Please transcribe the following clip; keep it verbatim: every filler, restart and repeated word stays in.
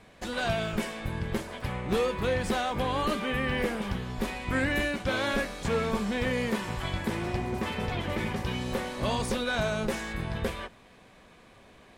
The place I wanna be, bring it back to me. Oh, Celeste.